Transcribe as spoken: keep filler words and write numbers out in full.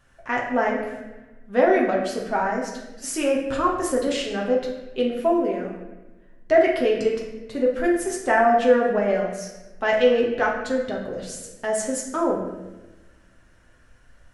at length, very much surprised to see a pompous edition of it in folio, dedicated to the Princess Dowager of Wales by a Doctor Douglas as his own.